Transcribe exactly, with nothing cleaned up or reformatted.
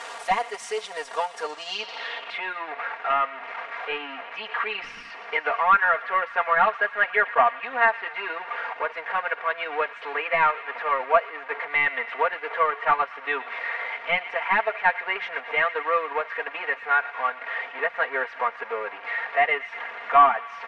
That decision is going to lead to um, a decrease in the honor of Torah somewhere else. That's not your problem. You have to do what's incumbent upon you, what's laid out in the Torah. What is the commandments? What does the Torah tell us to do? And to have a calculation of down the road what's going to be, that's not on you. That's not your responsibility. That is God's.